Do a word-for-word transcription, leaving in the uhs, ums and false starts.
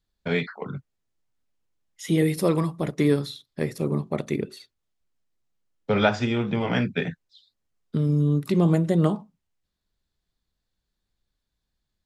de béisbol. Sí, he visto algunos partidos, he visto algunos partidos. Pero la sigue últimamente. Mm, últimamente no.